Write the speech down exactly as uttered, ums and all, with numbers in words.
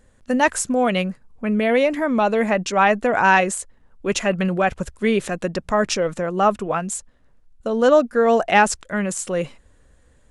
The next morning, when Mary and her mother had dried their eyes, which had been wet with grief at the departure of their loved ones, the little girl asked earnestly,